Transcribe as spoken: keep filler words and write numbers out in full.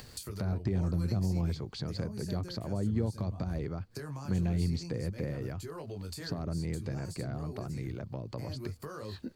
tämä tiedon, mitä omaisuuksia on se, että jaksaa vain joka päivä mennä ihmisten eteen ja saada niiltä energiaa ja antaa niille valtavasti.